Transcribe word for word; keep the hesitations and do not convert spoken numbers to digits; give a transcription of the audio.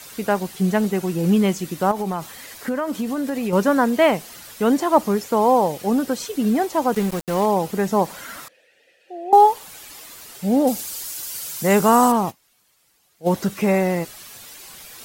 기도 하고 긴장되고 예민해지기도 하고 막 그런 기분들이 여전한데 연차가 벌써 어느덧 십이 년 차가 된 거죠. 그래서 어? 어? 내가 어떻게